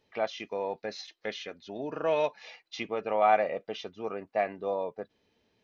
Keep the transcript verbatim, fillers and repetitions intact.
classico pes- pesce azzurro, ci puoi trovare, e pesce azzurro intendo per